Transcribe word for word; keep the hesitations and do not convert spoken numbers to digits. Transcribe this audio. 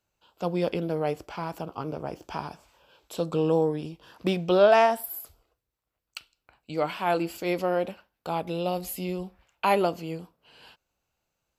that we are in the right path and on the right path to glory. Be blessed. You're highly favored. God loves you. I love you.